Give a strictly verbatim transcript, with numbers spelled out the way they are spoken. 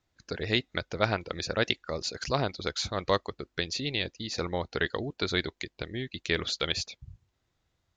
Heitmete vähendamise radikaalseks lahenduseks on pakutud bensiini- ja diiselmootoriga uute sõidukite müügi keelustamist.